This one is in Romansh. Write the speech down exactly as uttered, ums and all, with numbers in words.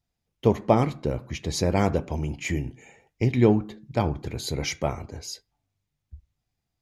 Tour part a quista serrada pominchün eir glieud d'autras raspadas.